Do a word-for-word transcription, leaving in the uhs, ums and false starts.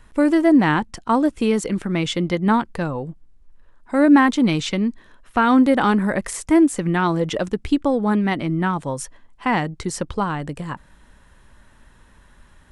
Further than that, Alethea's information did not go. Her imagination, founded on her extensive knowledge of the people one met in novels, had to supply the gap.